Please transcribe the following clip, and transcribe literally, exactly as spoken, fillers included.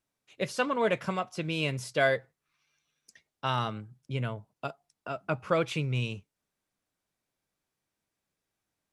if someone were to come up to me and start, um, you know, uh, uh, approaching me